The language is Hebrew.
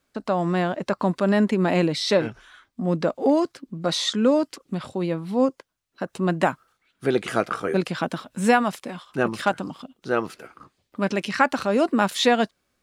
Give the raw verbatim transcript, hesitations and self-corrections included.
אתה אומר את הקומפוננטים האלה של מודעות, בשלות, מחויבות, התמדה. ולקיחת אחריות. ולקיחת אחריות. זה המפתח. זה לקיחת המחר. זה המפתח. זאת אומרת, לקיחת אחריות מאפשרת